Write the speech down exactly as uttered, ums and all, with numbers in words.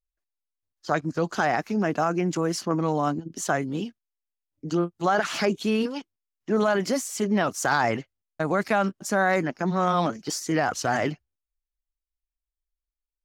So I can go kayaking. My dog enjoys swimming along beside me. Do a lot of hiking. Do a lot of just sitting outside. I work outside and I come home and I just sit outside.